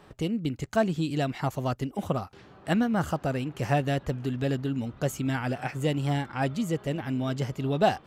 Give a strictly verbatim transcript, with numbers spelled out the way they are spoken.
بانتقاله إلى محافظات أخرى. أمام خطر كهذا تبدو البلد المنقسمة على أحزانها عاجزة عن مواجهة الوباء،